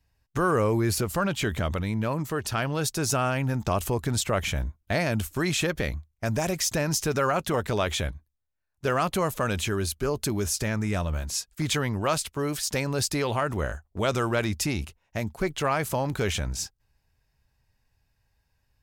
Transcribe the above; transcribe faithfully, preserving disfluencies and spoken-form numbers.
Burrow is a furniture company known for timeless design and thoughtful construction, and free shipping, and that extends to their outdoor collection. Their outdoor furniture is built to withstand the elements, featuring rust-proof stainless steel hardware, weather-ready teak, and quick-dry foam cushions.